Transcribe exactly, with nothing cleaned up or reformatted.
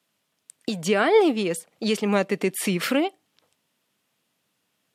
Идеальный вес, если мы от этой цифры